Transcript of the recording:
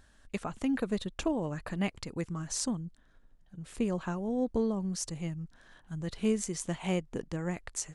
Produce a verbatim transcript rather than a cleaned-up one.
If I think of it at all, I connect it with my son, and feel how all belongs to him, and that his is the head that directs it.